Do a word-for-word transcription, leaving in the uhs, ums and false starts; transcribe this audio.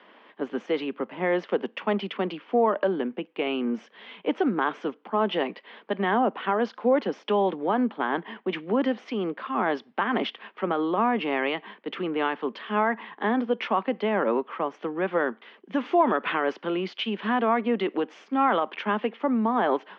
as the city prepares for the twenty twenty-four Olympic Games. It's a massive project, but now a Paris court has stalled one plan which would have seen cars banished from a large area between the Eiffel Tower and the Trocadero across the river. The former Paris police chief had argued it would snarl up traffic for miles